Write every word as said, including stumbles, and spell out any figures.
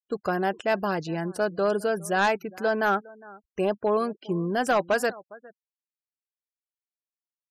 दुकानांतल्या भाजयांचो दर्जो जाय तितलो ना तें पळोवन खिन्न जावपा जाता.